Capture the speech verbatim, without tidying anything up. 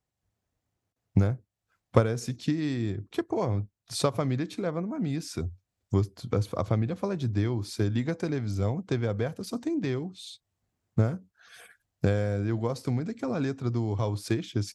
né? Parece que, que, pô, sua família te leva numa missa. Você- A a família fala de Deus. Você liga a televisão, T V aberta, só tem Deus, né? É, eu gosto muito daquela letra do Raul Seixas,